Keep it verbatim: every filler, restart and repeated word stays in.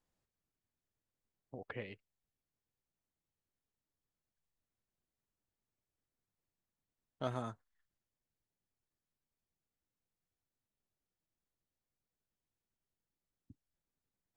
Ok. Ajá.